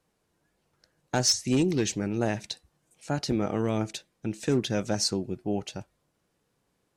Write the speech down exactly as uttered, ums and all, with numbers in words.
As the Englishmen left, Fatima arrived and filled her vessel with water.